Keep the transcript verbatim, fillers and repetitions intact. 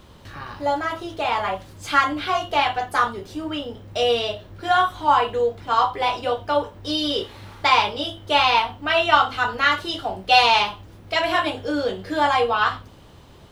แล้วหน้าที่แกอะไรฉันให้แกประจำอยู่ที่วิง A เพื่อคอยดูพร็อพและยกเก้าอี้แต่นี่แกไม่ยอมทำหน้าที่ของแกแกไปทำอย่างอื่นคืออะไรวะ